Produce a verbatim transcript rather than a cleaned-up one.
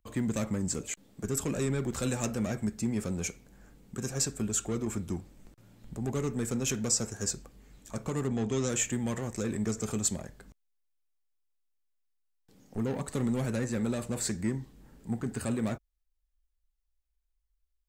التقييم بتاعك ما ينزلش. بتدخل اي ماب وتخلي حد معاك من التيم يفنشك، بتتحسب في السكواد وفي الدو. بمجرد ما يفنشك بس هتتحسب. هتكرر الموضوع ده عشرين مرة هتلاقي الانجاز ده خلص معاك. ولو اكتر من واحد عايز يعملها في نفس الجيم ممكن تخلي معاك